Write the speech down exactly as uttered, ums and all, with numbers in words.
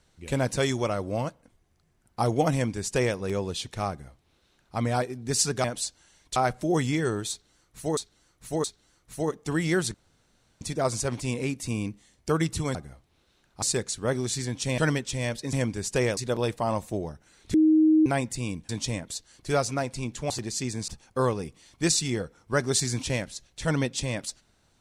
Yeah. Can I tell you what I want? I want him to stay at Loyola Chicago. I mean, I, this is a guy who four years, four, four, four, three years ago, twenty seventeen eighteen, thirty-two and ago. Six regular season champs, tournament champs, and him to stay at N C double A Final Four. twenty nineteen champs, twenty nineteen twenty the season's early. This year, regular season champs, tournament champs.